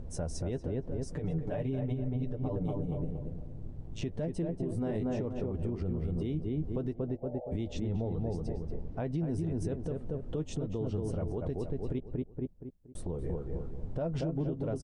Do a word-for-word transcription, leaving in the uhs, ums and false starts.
со света с комментариями и дополнениями. Читатель узнает чертову дюжину идей под, под, под вечной молодости. Один из рецептов точно должен сработать при, при, при, при условиях. Также будут рассказаны